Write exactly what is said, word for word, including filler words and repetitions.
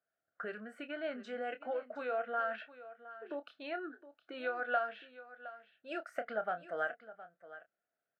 Kırmızı gelenceler korkuyorlar. Bu kim? Diyorlar. Yüksek lavantalar.